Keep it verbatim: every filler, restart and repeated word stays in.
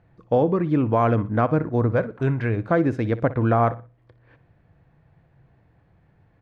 ஓபரியில் வாழும் நபர் ஒருவர் இன்று கைது செய்யப்பட்டுள்ளார்.